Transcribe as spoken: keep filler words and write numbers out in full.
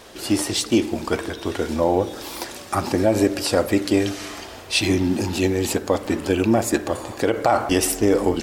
Și se știe cu încărcătură nouă, antrenează pe cea veche și în, în genere se poate dărâma, se poate crăpa. Este o